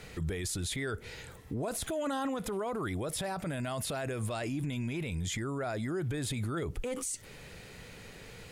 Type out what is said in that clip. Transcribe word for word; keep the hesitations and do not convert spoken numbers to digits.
basis here. What's going on with the Rotary? What's happening outside of uh, evening meetings? You're uh, you're a busy group. It's